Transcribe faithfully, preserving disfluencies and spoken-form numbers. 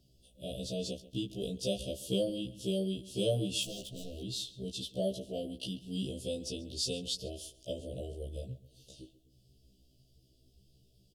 Uh, and zij zegt, people in tech have very, very, very short memories, which is part of why we keep reinventing the same stuff over and over again.